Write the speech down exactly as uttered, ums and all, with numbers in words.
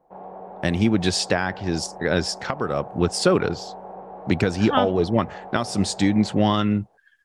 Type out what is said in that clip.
and he would just stack his, his cupboard up with sodas because he huh. always won. Now some students won,